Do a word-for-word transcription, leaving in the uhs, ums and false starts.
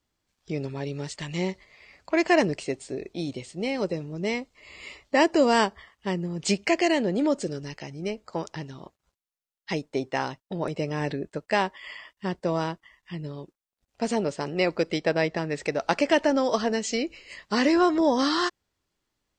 いうのもありましたね。これからの季節いいですね、おでんもね。で、あとは、あの、実家からの荷物の中にね、こあの、入っていた思い出があるとか、あとは、あの、パサンドさんね、送っていただいたんですけど、開け方のお話、あれはもう、ああ、